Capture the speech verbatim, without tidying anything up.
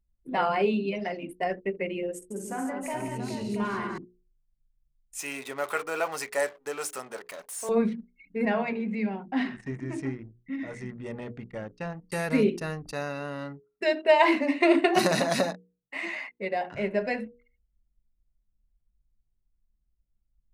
Estaba ahí en la lista de preferidos. Thundercats y Man. Sí, yo me acuerdo de la música de, de los Thundercats. Uy, era buenísima. Sí, sí, sí. Así bien épica. Chan, charan, Sí. chan, chan. Total. Era esa pues